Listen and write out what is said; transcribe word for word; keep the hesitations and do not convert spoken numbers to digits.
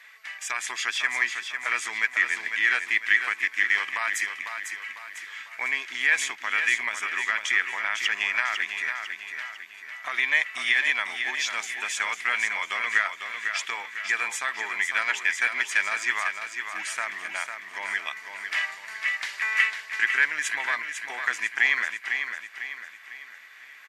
Saslušat ćemo ih, razumeti ili negirati, prihvatiti ili odbaciti. Oni i jesu paradigma za drugačije ponašanje i navike, ali ne i jedina mogućnost da se odbranimo od onoga što jedan sagovornik današnje sedmice naziva usamljena gomila. Pripremili smo vam pokazni primer.